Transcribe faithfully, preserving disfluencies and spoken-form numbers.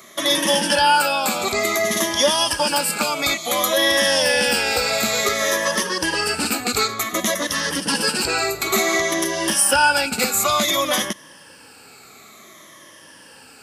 Ningún grado, yo conozco mi poder. Saben que soy una